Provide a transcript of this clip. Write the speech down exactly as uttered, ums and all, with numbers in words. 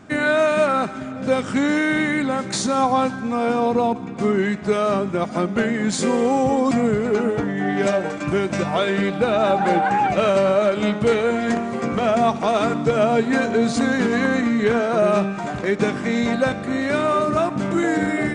يا دخيلك ساعدنا يا ربي تنحمي سوريا، بدعي لامد قلبي ما حدا يأذيا، دخيلك يا ربي